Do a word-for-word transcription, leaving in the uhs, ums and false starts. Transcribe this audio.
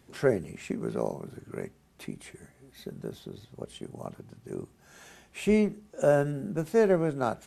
training. She was always a great teacher. She said this is what she wanted to do. She, um, the theater was not